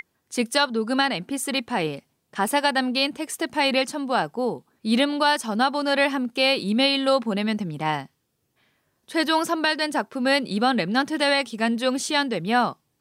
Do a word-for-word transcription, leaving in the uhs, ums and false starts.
직접 녹음한 엠피쓰리 파일, 가사가 담긴 텍스트 파일을 첨부하고 이름과 전화번호를 함께 이메일로 보내면 됩니다. 최종 선발된 작품은 이번 랩넌트 대회 기간 중 시연되며